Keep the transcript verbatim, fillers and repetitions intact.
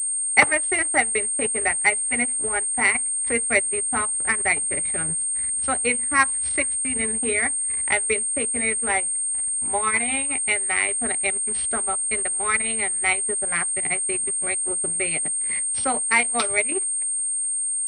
Ever since I've been taking that, I finished one pack, Fit for Detox and Digestions. So it has sixteen in here. I've been taking it like morning and night on an empty stomach in the morning, and night is the last thing I take before I go to bed. So I already